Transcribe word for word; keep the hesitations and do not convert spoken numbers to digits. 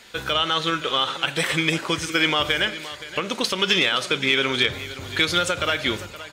कराना उसने अटैक करने की कोशिश करी माफिया ने, परंतु कुछ समझ नहीं आया उसका बिहेवियर मुझे कि उसने ऐसा करा क्यों।